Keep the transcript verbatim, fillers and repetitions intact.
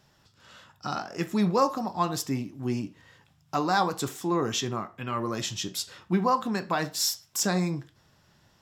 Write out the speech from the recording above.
Uh, if we welcome honesty, we allow it to flourish in our in our relationships. We welcome it by saying,